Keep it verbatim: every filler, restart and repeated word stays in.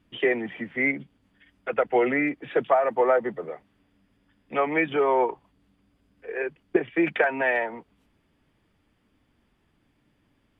είχε ενισχυθεί κατά πολύ σε πάρα πολλά επίπεδα. Νομίζω ε, τεθήκανε